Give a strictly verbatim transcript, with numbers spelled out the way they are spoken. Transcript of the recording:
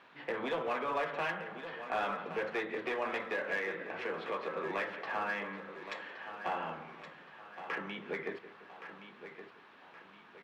And we don't want to go Lifetime, um, but if they, if they want to make their, I forget what's called, a Lifetime, um, premiere, like it's, like it's,